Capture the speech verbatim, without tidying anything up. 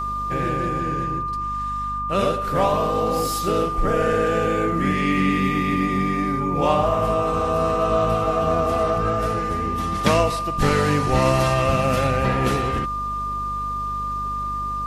Across the prairie wide, across the prairie wide.